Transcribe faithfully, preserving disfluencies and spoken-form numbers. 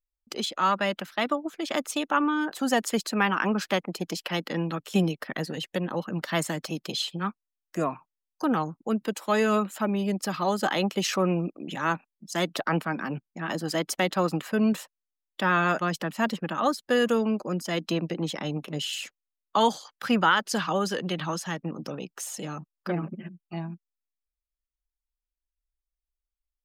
Ich arbeite freiberuflich als Hebamme, zusätzlich zu meiner Angestellten-Tätigkeit in der Klinik. Also ich bin auch im Kreißsaal tätig, ne? Ja, genau. Und betreue Familien zu Hause eigentlich schon, ja, seit Anfang an. Ja, also seit zweitausendfünf. Da war ich dann fertig mit der Ausbildung und seitdem bin ich eigentlich auch privat zu Hause in den Haushalten unterwegs. Ja, genau. Ja, ja.